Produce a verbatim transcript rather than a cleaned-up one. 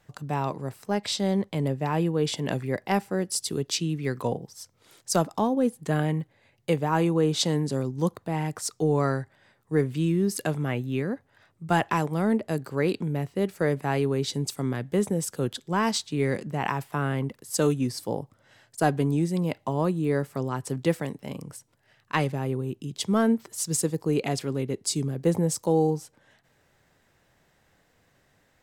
about reflection and evaluation of your efforts to achieve your goals. So I've always done evaluations or look backs or reviews of my year, but I learned a great method for evaluations from my business coach last year that I find so useful. So I've been using it all year for lots of different things. I evaluate each month, specifically as related to my business goals.